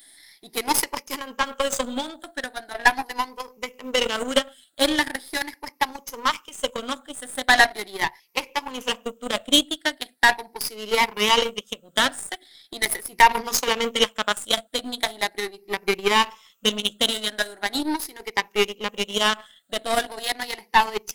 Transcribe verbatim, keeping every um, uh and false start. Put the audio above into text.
y que no se cuestionan tanto esos montos, pero cuando hablamos de montos de esta envergadura, en las regiones cuesta mucho más que se conozca y se sepa la prioridad. Esta es una infraestructura crítica que está con posibilidades reales de ejecutarse y necesitamos no solamente las capacidades técnicas y la, priori- la prioridad del Ministerio de Vivienda y Urbanismo, sino que la prioridad de todo el gobierno y el Estado de Chile.